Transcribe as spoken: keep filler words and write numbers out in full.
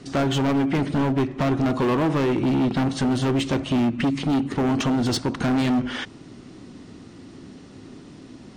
Tak, że mamy piękny obiekt, park na Kolorowej i, i tam chcemy zrobić taki piknik połączony ze spotkaniem